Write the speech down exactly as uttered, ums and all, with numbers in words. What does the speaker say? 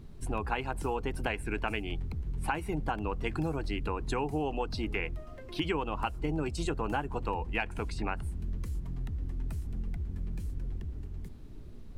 の開発をお手伝いするために最先端のテクノロジーと情報を用いて企業の発展の一助となることを約束します。